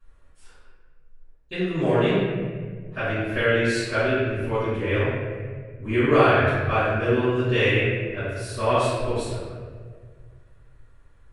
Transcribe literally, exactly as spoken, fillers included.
In the morning, having fairly scudded before the gale, we arrived by the middle of the day at the Sauce Posta.